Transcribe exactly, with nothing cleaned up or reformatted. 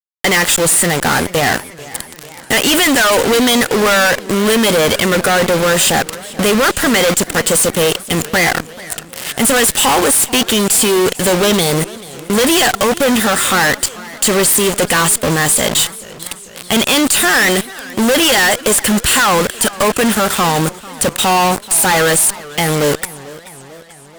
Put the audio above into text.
an actual synagogue there. Now, even though women were limited in regard to worship, they were permitted to participate in prayer. And so as Paul was speaking to the women, Lydia opened her heart to receive the gospel message. And in turn, Lydia is compelled to open her home to Paul, Silas, and Luke.